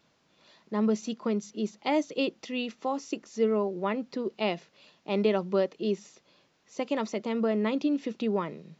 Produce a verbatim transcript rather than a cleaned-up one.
Number Sequence is S eight three four six zero one two F and date of birth is second of September nineteen fifty one.